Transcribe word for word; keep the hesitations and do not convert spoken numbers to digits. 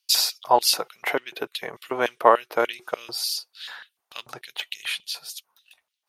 It's also contributed to improving Puerto Rico's public education system.